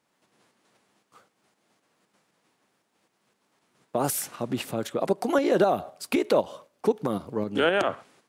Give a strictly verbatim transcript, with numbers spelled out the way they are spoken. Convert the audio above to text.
Was habe ich falsch gemacht? Aber guck mal hier, da. Es geht doch. Guck mal, Rodney. Ja, ja.